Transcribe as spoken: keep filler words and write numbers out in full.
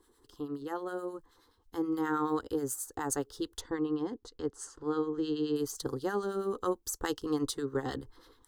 became yellow, and now is, as I keep turning it, it's slowly still yellow, oh, spiking into red.